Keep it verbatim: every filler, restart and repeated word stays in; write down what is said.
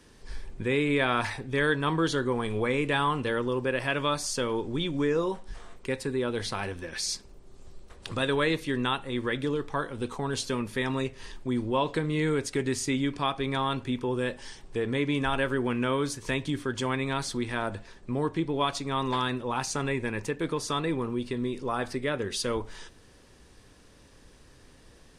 They uh, their numbers are going way down. They're a little bit ahead of us, so we will get to the other side of this. By the way, if you're not a regular part of the Cornerstone family, we welcome you. It's good to see you popping on, people that, that maybe not everyone knows. Thank you for joining us. We had more people watching online last Sunday than a typical Sunday when we can meet live together. So